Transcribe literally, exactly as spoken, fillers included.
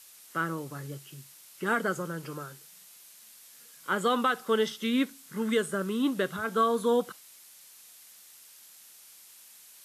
برابر یکی گرد از آن انجمن. از آن بد کنش دیو روی زمین بپرداز و